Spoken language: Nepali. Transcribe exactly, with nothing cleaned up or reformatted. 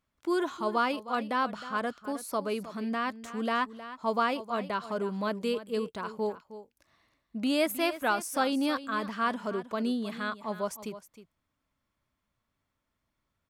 पुर हवाइअड्डा भारतको सबैभन्दा ठुला हवाइअड्डाहरूमध्ये एउटा हो। बिएसएफ र सैन्य आधारहरू पनि यहाँ अवस्थित